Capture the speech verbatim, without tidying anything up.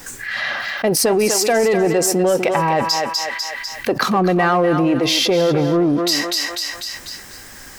And so we, so started, we started with this with look, look at, at the commonality, the shared root